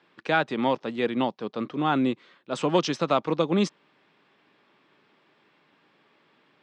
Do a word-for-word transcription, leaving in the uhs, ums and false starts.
Katy è morta ieri notte, ottantuno anni, la sua voce è stata protagonista